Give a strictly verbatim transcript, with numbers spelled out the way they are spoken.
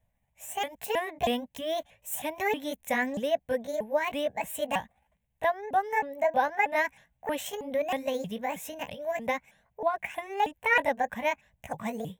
Central ꯕꯦꯡꯛꯀꯤ ꯁꯦꯟꯗꯣꯏꯒꯤ ꯆꯥꯡ ꯂꯦꯞꯄꯒꯤ ꯋꯥꯔꯦꯞ ꯑꯁꯤꯗ ꯇꯝꯕ ꯉꯝꯗꯕ ꯑꯃꯅ ꯀꯣꯏꯁꯤꯟꯗꯨꯅ ꯂꯩꯔꯤꯕ ꯑꯁꯤꯅ ꯑꯩꯉꯣꯟꯗ ꯋꯥꯈꯜ ꯂꯩꯇꯥꯗꯕ ꯈꯔ ꯊꯣꯛꯍꯜꯂꯤ꯫